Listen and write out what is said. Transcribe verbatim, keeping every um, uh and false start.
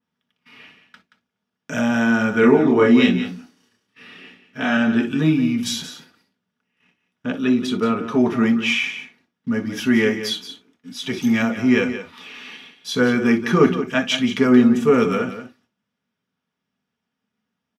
Uh, they're all the way in, and it leaves, that leaves about a quarter inch, maybe three eighths sticking out here. So they could actually go in further